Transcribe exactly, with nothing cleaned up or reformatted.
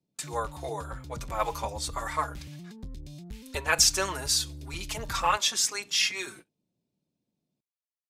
to our core, what the Bible calls our heart. In that stillness, we can consciously choose